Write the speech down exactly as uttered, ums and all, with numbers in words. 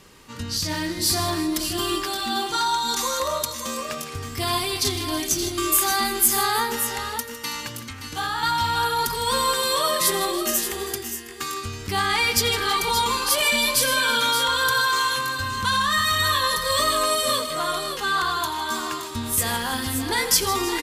山上一个宝库，盖着个金灿灿，宝库中盖着个红军车，宝库宝宝咱们穷。